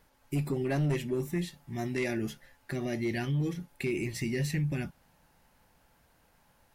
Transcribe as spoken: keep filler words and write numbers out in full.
Y con grandes voces mandé á los caballerangos que ensillasen para